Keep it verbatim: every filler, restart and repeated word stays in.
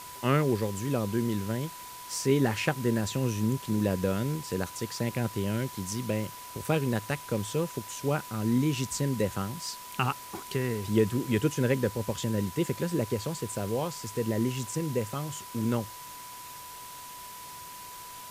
un, aujourd'hui, l'an deux mille vingt, c'est la Charte des Nations unies qui nous la donne. C'est l'article cinquante et un qui dit, ben pour faire une attaque comme ça, il faut que tu sois en légitime défense. Ah, OK. Puis il y a, tout, il y a toute une règle de proportionnalité. Fait que là, la question, c'est de savoir si c'était de la légitime défense ou non.